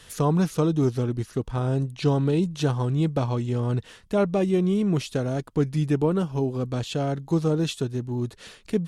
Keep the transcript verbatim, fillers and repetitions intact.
سامن سال دو هزار و بیست و پنج جامعه جهانی بهائیان در بیانیه مشترک با دیدبان حقوق بشر گزارش داده بود که